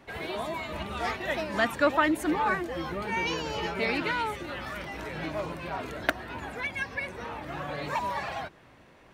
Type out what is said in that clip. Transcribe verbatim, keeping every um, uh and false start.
Let's go find some more. There you go.